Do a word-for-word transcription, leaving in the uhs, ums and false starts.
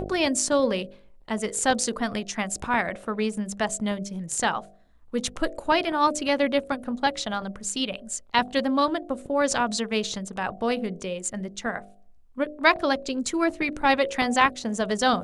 simply and solely, as it subsequently transpired for reasons best known to himself, which put quite an altogether different complexion on the proceedings, after the moment before his observations about boyhood days and the turf, re- recollecting two or three private transactions of his own,